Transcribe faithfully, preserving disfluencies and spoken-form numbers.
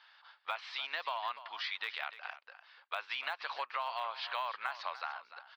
و سینه با آن پوشیده گردد و زینت خود را آشکار نسازند